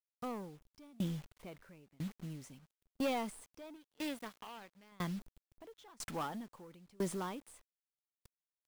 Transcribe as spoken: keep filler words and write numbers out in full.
"Oh, Denny," said Craven, musing. "Yes, Denny is a hard man, but a just one according to his lights."